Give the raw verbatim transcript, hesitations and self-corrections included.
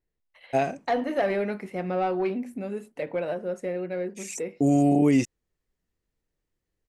Ah, Antes había uno que se llamaba Wings, no sé si te acuerdas o si alguna vez fuiste. uy,